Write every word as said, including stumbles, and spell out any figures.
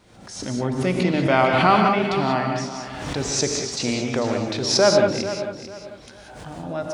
And we're thinking about how many times does sixteen go into seventy?